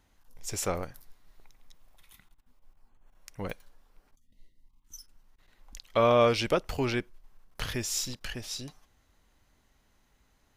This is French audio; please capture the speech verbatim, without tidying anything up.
C'est ça, ouais. Ouais. Euh, j'ai pas de projet précis, précis.